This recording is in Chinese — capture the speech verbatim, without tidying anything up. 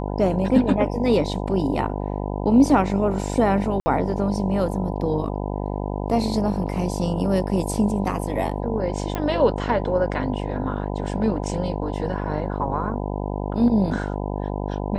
对，每个年代真的也是不一样。我们小时候虽然说玩的东西没有这么多，但是真的很开心，因为可以亲近大自然。对，其实没有太多的感觉嘛，就是没有经历过，觉得还好啊。嗯，